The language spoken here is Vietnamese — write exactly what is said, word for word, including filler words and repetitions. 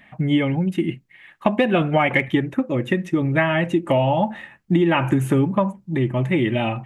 Nhiều đúng không chị? Không biết là ngoài cái kiến thức ở trên trường ra ấy, chị có đi làm từ sớm không để có thể là